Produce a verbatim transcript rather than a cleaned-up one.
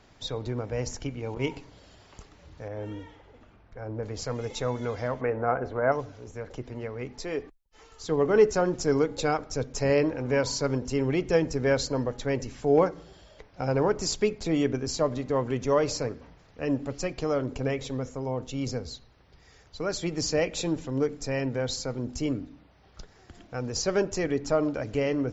so I'll do my best to keep you awake. Um, and maybe some of the children will help me in that as well, as they're keeping you awake too. So we're going to turn to Luke chapter ten and verse seventeen. We'll read down to verse number twenty-four. And I want to speak to you about the subject of rejoicing, in particular in connection with the Lord Jesus. So let's read the section from Luke ten, verse seventeen. And the seventy returned again with